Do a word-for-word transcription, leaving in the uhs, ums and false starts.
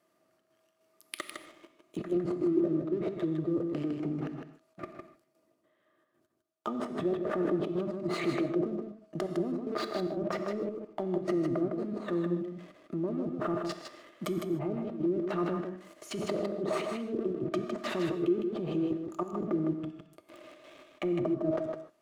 Ik denk terug toe de als het werk van Ignatius gegeven, dat was standaard hij onder zijn duizend zonen mannen had die die hem geleerd hadden zich te onderscheiden in dit van het eeuwige Heer alle dingen. En die dat